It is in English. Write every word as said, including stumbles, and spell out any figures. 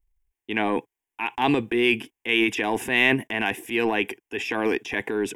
you know, I, I'm a big A H L fan, and I feel like the Charlotte Checkers